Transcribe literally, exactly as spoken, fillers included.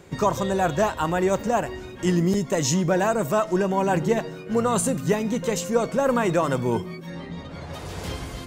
Korxonalarda amaliyotlar, ilmiy tajribalar va ulamolarga munosib yangi kashfiyotlar maydoni bu.